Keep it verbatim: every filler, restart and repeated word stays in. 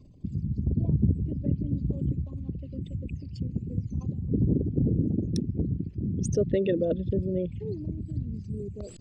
He's still thinking about it, isn't he?